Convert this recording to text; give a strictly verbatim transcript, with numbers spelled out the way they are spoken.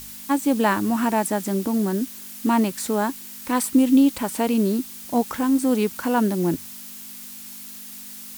जेब्ला महाराजाजों दंमोन, मानेकश'आ काश्मीरनि थासारिनि अख्रां जरिब खालामदोंमोन।